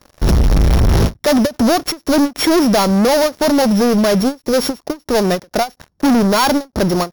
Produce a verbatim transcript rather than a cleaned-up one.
Когда творчество не чуждо, новая форма взаимодействия с искусством, на этот раз кулинарным, продемонстрирована.